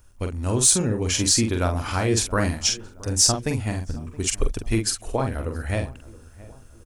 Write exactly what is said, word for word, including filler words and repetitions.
But no sooner was she seated on the highest branch than something happened which put the pigs quite out of her head.